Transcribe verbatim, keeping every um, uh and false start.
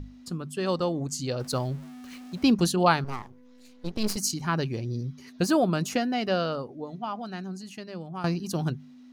怎么最后都无疾而终？一定不是外貌，一定是其他的原因。可是我们圈内的文化或男同志圈内文化一种很